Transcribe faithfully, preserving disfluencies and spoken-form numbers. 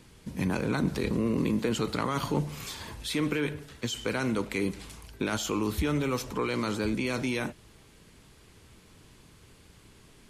en adelante, un intenso trabajo, siempre esperando que la solución de los problemas del día a día